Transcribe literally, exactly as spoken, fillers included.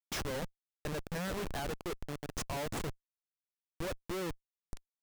and apparently adequate means also what will